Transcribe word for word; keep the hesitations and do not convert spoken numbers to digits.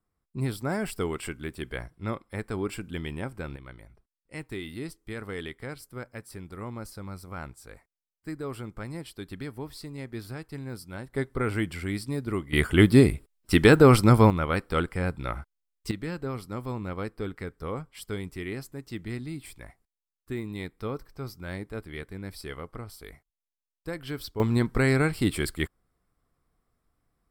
Не знаю, что лучше для тебя, но это лучше для меня в данный момент. Это и есть первое лекарство от синдрома самозванца. Ты должен понять, что тебе вовсе не обязательно знать, как прожить жизни других людей. Тебя должно волновать только одно. Тебя должно волновать только то, что интересно тебе лично. Ты не тот, кто знает ответы на все вопросы. Также вспомним про иерархических